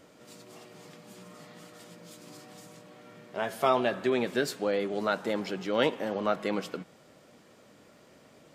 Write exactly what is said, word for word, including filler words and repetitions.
And I found that doing it this way will not damage the joint and will not damage the